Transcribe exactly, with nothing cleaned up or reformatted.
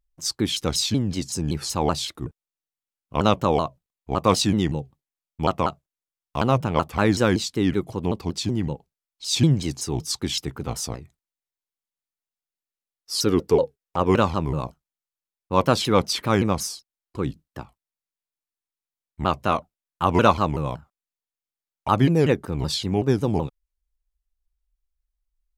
尽くした真実にふさわしく、あなたは私にも、またあなたが滞在しているこの土地にも真実を尽くしてください。するとアブラハムは、私は誓いますと言った。またアブラハムは、アビメレクのしもべども